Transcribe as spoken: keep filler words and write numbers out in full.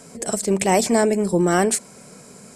auf dem gleichnamigen Roman